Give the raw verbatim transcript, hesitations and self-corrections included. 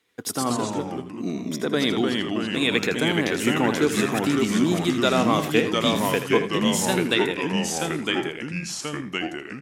Ce temps-là, c'était bien beau. Mais avec le temps, ce compte-là vous a coûté des milliers de dollars en frais, puis il ne fait pas une scène d'intérêt.